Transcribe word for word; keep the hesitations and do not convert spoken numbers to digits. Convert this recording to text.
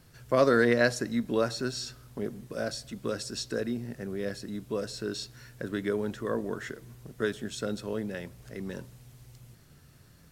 Father, I ask that you bless us. We ask that you bless this study, and we ask that you bless us as we go into our worship. We praise in your Son's holy name. Amen.